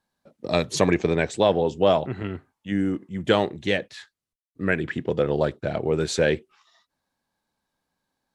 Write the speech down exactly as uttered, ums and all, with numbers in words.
uh, somebody for the next level as well. Mm-hmm. You you don't get many people that are like that, where they say,